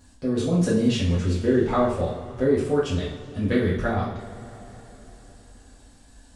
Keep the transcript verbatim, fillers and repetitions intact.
There was once a nation which was very powerful, very fortunate, and very proud.